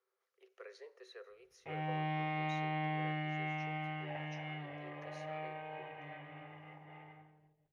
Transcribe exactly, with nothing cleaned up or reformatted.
Il presente servizio è volto a consentire agli esercenti commerciali di incassare